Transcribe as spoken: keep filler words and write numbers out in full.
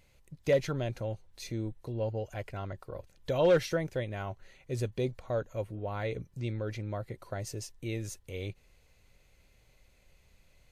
detrimental to global economic growth. Dollar strength right now is a big part of why the emerging market crisis is a